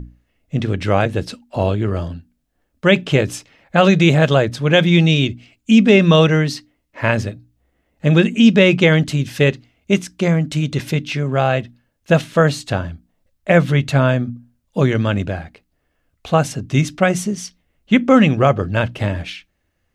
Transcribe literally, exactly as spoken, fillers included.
into a drive that's all your own. Brake kits, L E D headlights, whatever you need, eBay Motors has it. And with eBay Guaranteed Fit, it's guaranteed to fit your ride the first time, every time, or your money back. Plus, at these prices, you're burning rubber, not cash.